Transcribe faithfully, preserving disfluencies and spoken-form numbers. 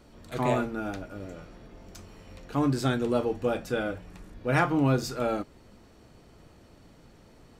Okay. Colin, uh, uh, Colin designed the level, but uh, what happened was uh,